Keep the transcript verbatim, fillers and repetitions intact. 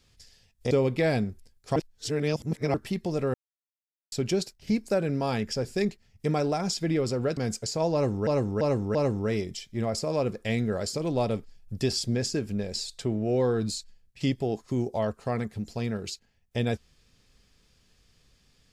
And so again, are people that are, so just keep that in mind, because I think in my last video, as I read comments, I saw a lot of, lot of, lot of, lot of rage. You know, I saw a lot of anger. I saw a lot of dismissiveness towards people who are chronic complainers. And I